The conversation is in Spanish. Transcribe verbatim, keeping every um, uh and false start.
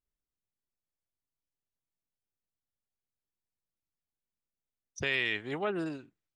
Sí, igual.